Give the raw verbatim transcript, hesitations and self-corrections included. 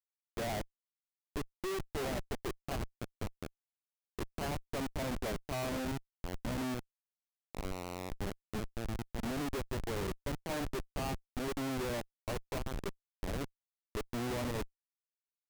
that the spiritual life is constant. It comes sometimes like pollen, money, uh, in many different ways. Sometimes it costs maybe uh, our profit, right? If we want to